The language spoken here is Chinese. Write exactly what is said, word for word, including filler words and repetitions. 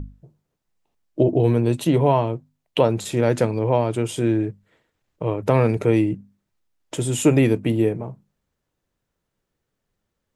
我我们的计划短期来讲的话，就是呃，当然可以就是顺利的毕业嘛。